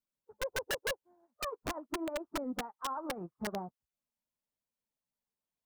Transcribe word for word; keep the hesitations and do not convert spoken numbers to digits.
My calculations are always correct.